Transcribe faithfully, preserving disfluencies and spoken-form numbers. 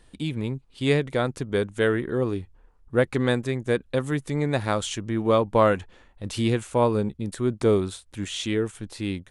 evening he had gone to bed very early, recommending that everything in the house should be well barred, and he had fallen into a doze through sheer fatigue.